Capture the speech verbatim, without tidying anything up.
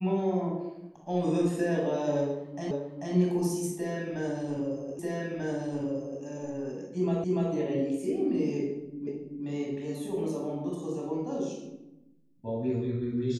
Comment on veut faire euh, un, un écosystème euh, système, euh, euh, imma- immatérialisé, mais, mais, mais bien sûr, nous avons d'autres avantages. Bon, oui, oui, oui, oui.